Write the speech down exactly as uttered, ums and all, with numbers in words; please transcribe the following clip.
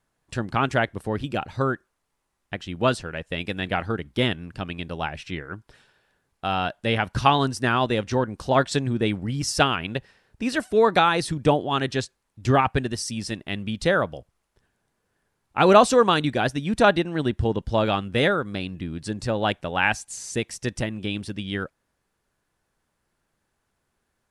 term contract before he got hurt. Actually, he was hurt, I think, and then got hurt again coming into last year. Uh, they have Collins now. They have Jordan Clarkson, who they re-signed. These are four guys who don't want to just drop into the season and be terrible. I would also remind you guys that Utah didn't really pull the plug on their main dudes until like the last six to ten games of the year.